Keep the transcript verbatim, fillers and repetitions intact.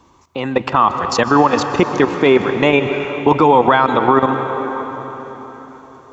In the conference, everyone has picked their favorite name. We'll go around the room.